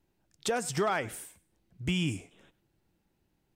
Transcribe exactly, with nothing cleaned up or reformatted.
Just drive. B.